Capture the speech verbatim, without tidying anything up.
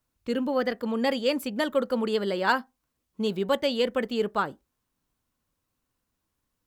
திரும்புவதற்கு முன்னர் ஏன் சிக்னல் கொடுக்க முடியவில்லையா? நீ விபத்தை ஏற்படுத்தியிருப்பாய்.